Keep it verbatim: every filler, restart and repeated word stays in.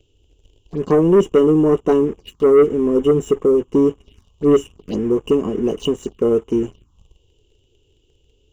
I'm currently spending more time exploring emerging security risks and working on election security.